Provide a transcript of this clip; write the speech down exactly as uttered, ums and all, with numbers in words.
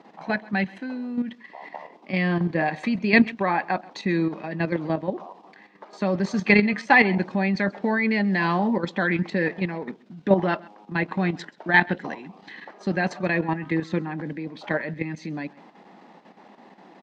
collect my food and uh, feed the Entbrat up to another level. So this is getting exciting. The coins are pouring in now. We're starting to, you know, build up my coins rapidly. So that's what I want to do. So now I'm going to be able to start advancing my